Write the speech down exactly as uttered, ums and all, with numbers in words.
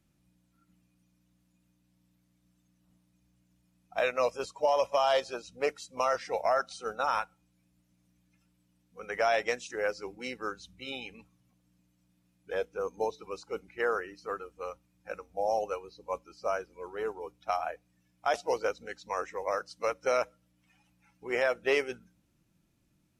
I don't know if this qualifies as mixed martial arts or not. When the guy against you has a weaver's beam that uh, most of us couldn't carry, he sort of uh, had a maul that was about the size of a railroad tie. I suppose that's mixed martial arts, but uh, we have David